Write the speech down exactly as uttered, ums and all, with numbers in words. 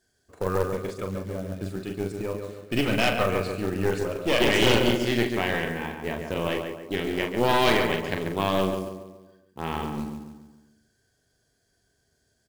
Porter, I think, is still maybe on his ridiculous deal. But even that probably has fewer years left. Yeah, yeah, he, he's, he's expiring that. Yeah, so like, you know, you have Wall, you have like Kevin Love. Um,